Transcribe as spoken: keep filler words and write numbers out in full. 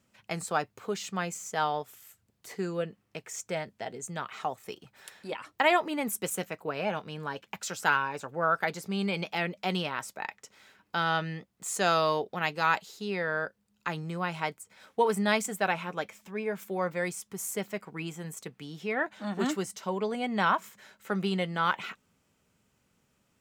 And so I push myself to an extent that is not healthy. Yeah. And I don't mean in a specific way. I don't mean like exercise or work. I just mean in, in any aspect. Um, so when I got here, I knew I had, what was nice is that I had like three or four very specific reasons to be here, mm-hmm. which was totally enough from being a not